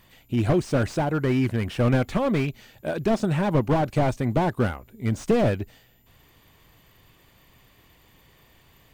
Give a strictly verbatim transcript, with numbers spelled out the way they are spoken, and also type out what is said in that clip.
He hosts our Saturday evening show. Now, Tommy uh, doesn't have a broadcasting background. Instead,